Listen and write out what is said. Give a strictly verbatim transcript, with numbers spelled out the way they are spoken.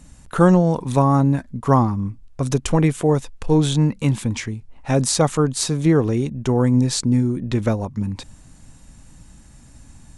Colonel von Gramm of the twenty-fourth Posen Infantry had suffered severely during this new development.